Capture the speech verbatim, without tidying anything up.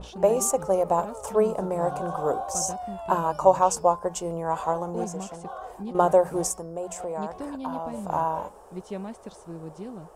Basically about three American groups. Uh, Kohlhaas Walker Junior, a Harlem musician, Mother, who's the matriarch of uh,